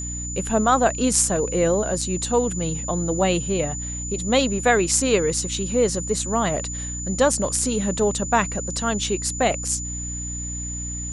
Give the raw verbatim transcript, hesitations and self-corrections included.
If her mother is so ill, as you told me on the way here, it may be very serious if she hears of this riot and does not see her daughter back at the time she expects.